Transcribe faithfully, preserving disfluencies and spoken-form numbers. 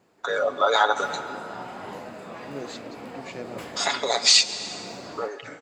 اوكي يلا اي حاجه تانيه. ماشي. ماشي.